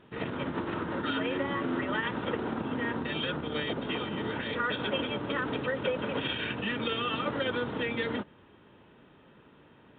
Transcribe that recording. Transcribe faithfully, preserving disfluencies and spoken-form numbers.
Lay back, relax, and let the waves heal you, right? Start singing happy birthday to you. You know, I'd rather sing every